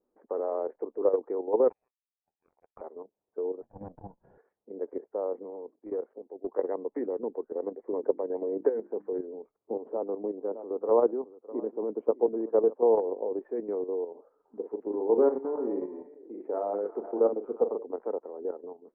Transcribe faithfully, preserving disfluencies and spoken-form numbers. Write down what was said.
para estruturar o que é o goberno. Claro, non? Eu, neste momento, ainda que estás nos días un pouco cargando pilas, non? Porque realmente foi unha campaña moi intensa, foi uns, uns anos moi intensos de traballo, e neste momento xa pondo de cabeza ao diseño do, do futuro goberno e, e xa estruturando xa para comenzar a traballar, non?